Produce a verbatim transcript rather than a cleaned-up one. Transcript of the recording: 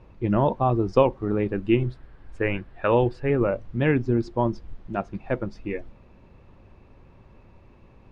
In all other Zork-related games, saying "Hello, sailor" merits the response "Nothing happens here".